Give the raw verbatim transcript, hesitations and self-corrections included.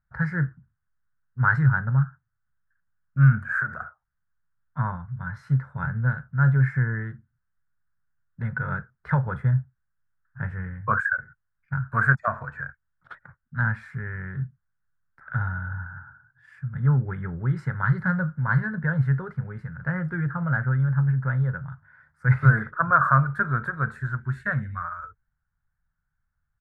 他是马戏团的吗？嗯，是的。哦，马戏团的，那就是那个跳火圈还是不是，啥？不是跳火圈。那是呃什么又危有危险？马戏团的马戏团的表演其实都挺危险的，但是对于他们来说，因为他们是专业的嘛，所以对他们行这个这个其实不限于马